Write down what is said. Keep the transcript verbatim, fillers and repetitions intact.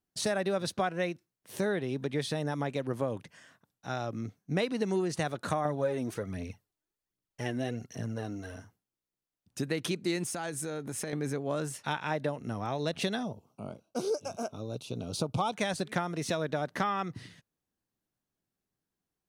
said I do have a spot at eight thirty, but you're saying that might get revoked. Um, maybe the move is to have a car waiting for me, and then and then. Uh, Did they keep the insides uh, the same as it was? I, I don't know. I'll let you know. All right, yeah, I'll let you know. So podcast at comedy cellar dot com.